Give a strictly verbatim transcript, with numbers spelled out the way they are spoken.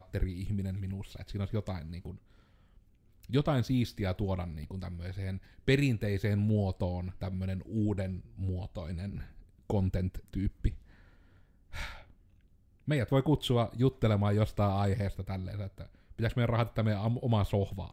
teatteri-ihminen minussa, että siinä olisi jotain, niin kuin, jotain siistiä tuoda niin kuin tämmöiseen perinteiseen muotoon tämmöinen uuden muotoinen content-tyyppi. Meidät voi kutsua juttelemaan jostain aiheesta tälleen, että pitäisi meidän rahata meidän omaa sohvaa